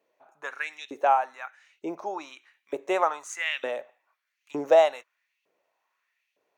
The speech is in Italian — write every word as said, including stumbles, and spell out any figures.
del Regno d'Italia, in cui mettevano insieme in Veneto